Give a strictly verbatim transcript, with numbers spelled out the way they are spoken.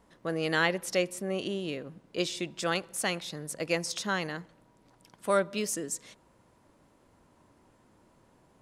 when the United States and the E U issued joint sanctions against China for abuses